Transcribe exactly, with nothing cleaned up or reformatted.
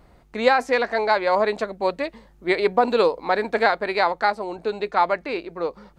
క్రియాశీలకంగా వ్యవహరించకపోతే ఇబ్బందులు మరింతగా పెరిగే అవకాశం ఉంటుంది. కాబట్టి ఇప్పుడు